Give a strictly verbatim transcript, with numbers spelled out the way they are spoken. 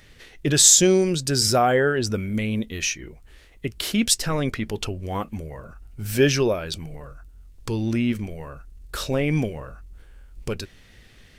It assumes desire is the main issue. It keeps telling people to want more, visualize more, believe more, claim more, but